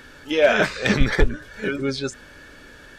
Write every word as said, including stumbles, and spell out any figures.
Yeah. And then it was just